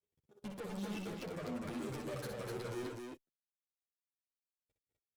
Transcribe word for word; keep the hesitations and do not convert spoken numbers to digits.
புத்தகங்கள் பெற்ற படம் எதிர்பார்க்கப்படுகிறது.